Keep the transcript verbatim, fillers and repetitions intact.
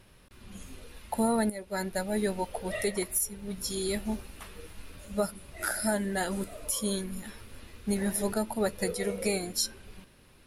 Kuba Abanyarwanda bayoboka ubutegetsi bugiyeho bakanabutinya, ntibivuga ko batagira ubwenge.